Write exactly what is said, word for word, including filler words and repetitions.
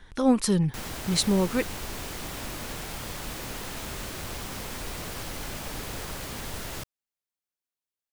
Thornton, Miss Margaret.